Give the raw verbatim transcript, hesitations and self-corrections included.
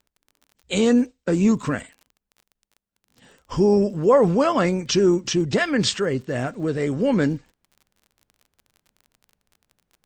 in Ukraine who were willing to, to demonstrate that with a woman